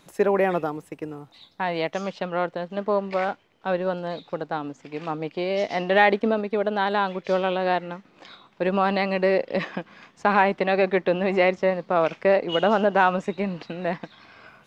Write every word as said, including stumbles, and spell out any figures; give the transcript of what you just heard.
സിയുടെ കൂടെയാണോ താമസിക്കുന്നത്? ആ ഏട്ടൻ മിഷൻ പ്രവർത്തനത്തിന് പോകുമ്പോൾ അവർ വന്ന് കൂടെ താമസിക്കും. മമ്മിക്ക് എൻ്റെ ഡാഡിക്കും മമ്മിക്ക് ഇവിടെ നാല് ആൺകുട്ടികളുള്ള കാരണം ഒരു മോനെ അങ്ങോട്ട് സഹായത്തിനൊക്കെ കിട്ടുമെന്ന് വിചാരിച്ചാൽ ഇപ്പോൾ അവർക്ക് ഇവിടെ വന്ന് താമസിക്കുന്നുണ്ട്.